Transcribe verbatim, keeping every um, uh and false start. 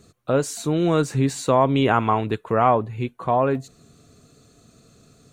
As soon as he saw me among the crowd, he called